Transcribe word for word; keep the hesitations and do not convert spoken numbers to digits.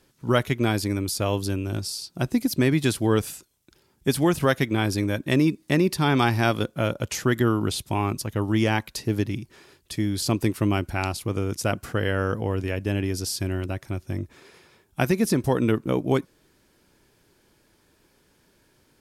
recognizing themselves in this, I think it's maybe just worth it's worth recognizing that any any time I have a, a trigger response, like a reactivity to something from my past, whether it's that prayer or the identity as a sinner, that kind of thing, I think it's important to uh, what